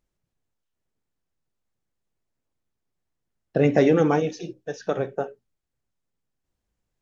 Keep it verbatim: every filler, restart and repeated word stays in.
treinta y uno de mayo, sí, es correcto.